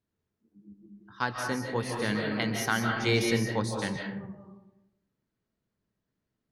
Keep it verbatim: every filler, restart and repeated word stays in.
Hudson Poston and son Jason Poston.